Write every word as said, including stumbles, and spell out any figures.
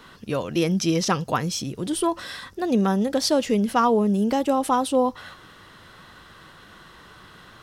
有连接上关系。我就说那你们那个社群发文你应该就要发说